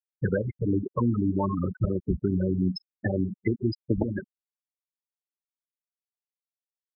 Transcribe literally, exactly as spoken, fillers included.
eventually only one alternative remains, and it is to win it.